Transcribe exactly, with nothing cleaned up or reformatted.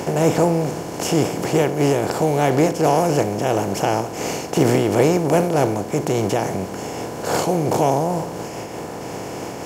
Nay không thì hiện bây giờ không ai biết rõ rằng ra làm sao. Thì vì vậy vẫn là một cái tình trạng không có